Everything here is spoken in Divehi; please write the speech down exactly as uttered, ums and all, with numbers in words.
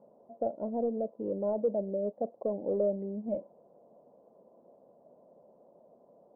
އަހަރެންނަކީ މާބޮޑަށް މޭކަޕްކޮށް އުޅޭ މީހެއް